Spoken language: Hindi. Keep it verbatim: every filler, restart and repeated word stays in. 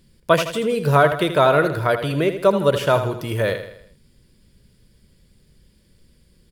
पश्चिमी घाट के कारण घाटी में कम वर्षा होती है।